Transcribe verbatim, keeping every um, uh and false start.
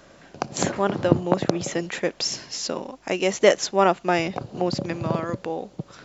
It's one of the most recent trips so I guess that's one of my most memorable